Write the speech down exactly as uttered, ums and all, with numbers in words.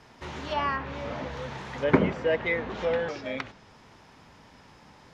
Yeah. Then you second, third.